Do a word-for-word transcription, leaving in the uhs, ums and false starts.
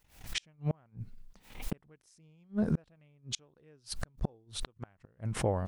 one. It would seem that an angel is composed of matter and form.